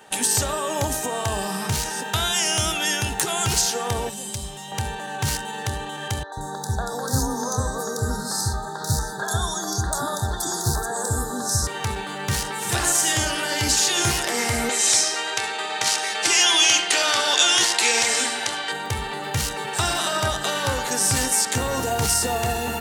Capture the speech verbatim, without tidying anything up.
You so far, I am in control. And we were lovers, and we can't be friends. Fascination ends. Here we go again. Oh, oh, oh, 'cause it's cold outside.